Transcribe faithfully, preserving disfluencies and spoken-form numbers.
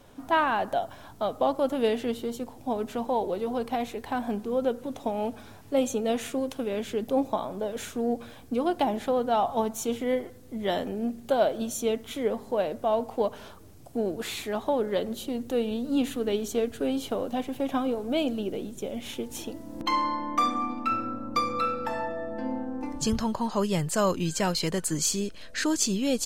大的，呃，包括特别是学习箜篌之后，我就会开始看很多的不同类型的书，特别是敦煌的书，你就会感受到哦，其实人的一些智慧，包括古时候人去对于艺术的一些追求，它是非常有魅力的一件事情。精通箜篌演奏与教学的子熙说起乐器